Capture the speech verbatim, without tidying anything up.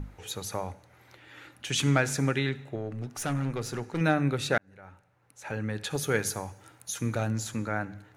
주옵소서. 주신 말씀을 읽고 묵상한 것으로 끝나는 것이 아니라 삶의 처소에서 순간순간